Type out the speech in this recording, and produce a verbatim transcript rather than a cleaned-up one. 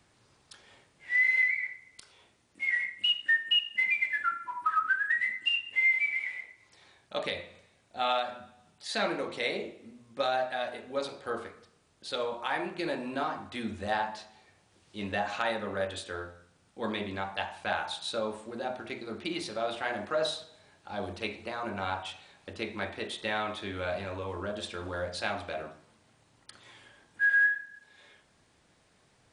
Okay, uh, sounded okay, but uh, it wasn't perfect. So I'm gonna not do that in that high of a register, or maybe not that fast. So for that particular piece, if I was trying to impress, I would take it down a notch. I'd take my pitch down to uh, in a lower register where it sounds better.